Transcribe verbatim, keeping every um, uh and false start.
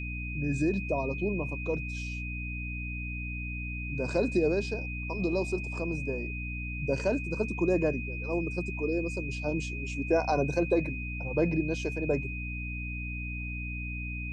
نزلت على طول ما فكرتش. دخلت يا باشا الحمد لله وصلت في خمس دقايق. دخلت دخلت الكليه جري، يعني اول ما دخلت الكليه مثلا مش همشي مش بتاع، انا دخلت اجري، انا بجري الناس شايفاني بجري.